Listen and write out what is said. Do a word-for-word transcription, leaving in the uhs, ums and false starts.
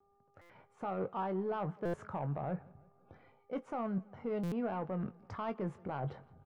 So I love this combo. It's on her new album, Tiger's Blood.